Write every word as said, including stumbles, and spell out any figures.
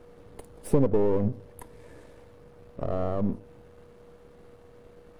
Cinnabon. Um,